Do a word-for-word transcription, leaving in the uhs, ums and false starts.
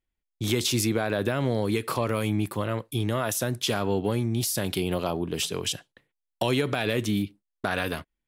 یه چیزی بلدم و یه کارایی میکنم، اینا اصلا جوابایی نیستن که اینو قبول داشته باشن. آیا بلدی؟ بلدم.